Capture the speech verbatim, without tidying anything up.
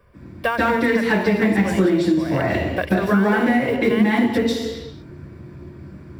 Doctors have different explanations for it, but for Rhonda, it meant that she